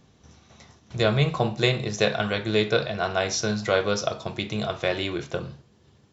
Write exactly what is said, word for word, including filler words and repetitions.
their main complaint is that unregulated and unlicensed drivers are competing unfairly with them